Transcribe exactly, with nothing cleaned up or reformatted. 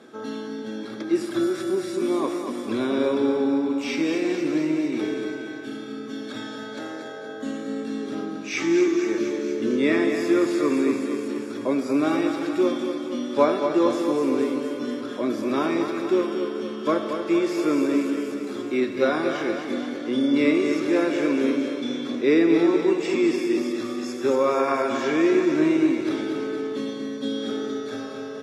Искусству снов наученный, чуя неотесанный, он знает, кто подосланный, он знает, кто подписанный и даже неизгаженный, и могут чистить скважины.